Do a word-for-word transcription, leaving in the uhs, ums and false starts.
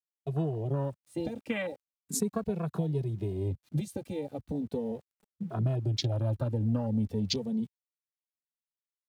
lavoro, sì. Perché sei qua per raccogliere idee, visto che appunto a Melbourne c'è la realtà del Nomite, i giovani